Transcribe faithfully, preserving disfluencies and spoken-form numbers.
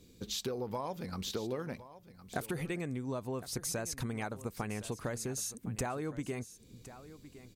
It's still evolving. I'm still learning. After hitting a new level of success coming out of the financial crisis, Dalio began...